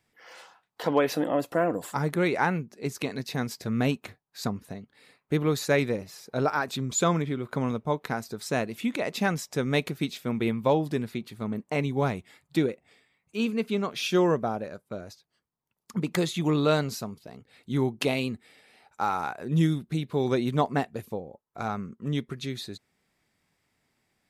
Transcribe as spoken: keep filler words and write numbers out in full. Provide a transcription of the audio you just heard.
come away with something I was proud of. I agree, and it's getting a chance to make something. People who say this, actually so many people who have come on the podcast have said, if you get a chance to make a feature film, be involved in a feature film in any way, do it. Even if you're not sure about it at first, because you will learn something. You will gain uh, new people that you've not met before, um, new producers.